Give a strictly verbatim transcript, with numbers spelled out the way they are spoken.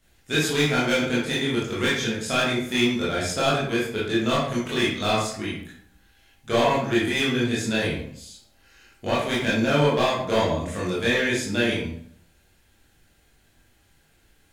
This week I'm going to continue with the rich and exciting theme that I started with but did not complete last week. God revealed in his names. What we can know about God from the various names